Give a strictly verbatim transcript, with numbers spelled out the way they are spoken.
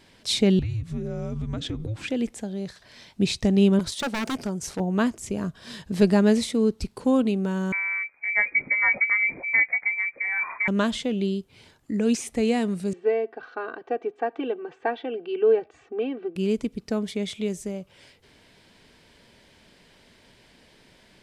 שלי ומה שהגוף שלי צריך משתנים. אני חושבת שעברתי טרנספורמציה וגם איזשהו תיקון עם מה שלי לא הסתיים, וזה ככה, את יודעת, יצאתי למסע של גילוי עצמי וגיליתי פתאום שיש לי איזה